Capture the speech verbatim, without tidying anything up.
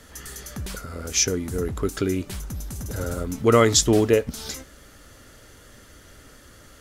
uh, show you very quickly. Um, when I installed it,